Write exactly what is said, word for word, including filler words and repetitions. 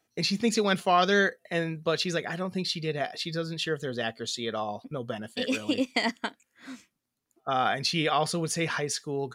and she thinks it went farther, and but she's like, I don't think she did. Ha- she doesn't sure if there's accuracy at all. No benefit really. Yeah. Uh, and she also would say high school